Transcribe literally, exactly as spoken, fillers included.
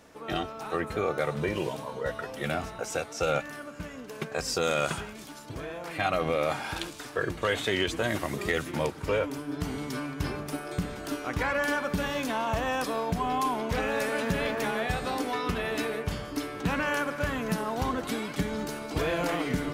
You know, pretty cool. I got a Beatle on my record, you know. That's, that's, uh, that's uh, kind of a very prestigious thing from a kid from Oak Cliff. I got everything I ever wanted. Got everything I ever wanted. Done everything I wanted to do. Where are you?